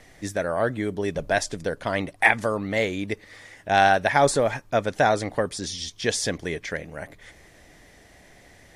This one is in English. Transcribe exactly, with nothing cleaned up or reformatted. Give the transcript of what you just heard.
that are arguably the best of their kind ever made. Uh, the House of, of a Thousand Corpses is just simply a train wreck.